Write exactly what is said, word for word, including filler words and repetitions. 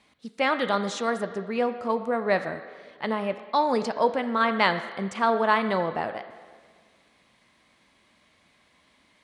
He found it on the shores of the Rio Cobra River, and I have only to open my mouth and tell what I know about it.